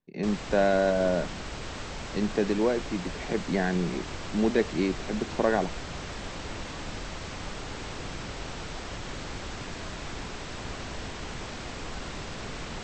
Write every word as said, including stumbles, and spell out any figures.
انت انت دلوقتي بتحب يعني مودك ايه؟ تحب تتفرج على